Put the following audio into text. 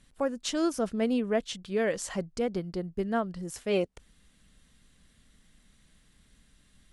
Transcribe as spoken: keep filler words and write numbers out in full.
for the chills of many wretched years had deadened and benumbed his faith.